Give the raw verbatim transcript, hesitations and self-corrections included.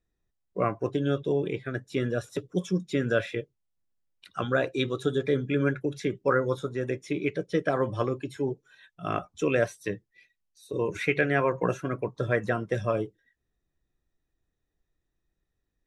প্রতিনিয়ত এখানে চেঞ্জ আসছে, প্রচুর চেঞ্জ আসে। আমরা এই বছর যেটা ইমপ্লিমেন্ট করছি, পরের বছর যে দেখছি এটার চাইতে আরো ভালো কিছু চলে আসছে। তো সেটা নিয়ে আবার পড়াশোনা করতে হয়, জানতে হয়।